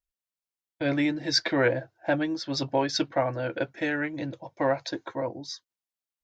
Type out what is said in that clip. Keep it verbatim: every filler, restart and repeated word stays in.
Early in his career, Hemmings was a boy soprano appearing in operatic roles.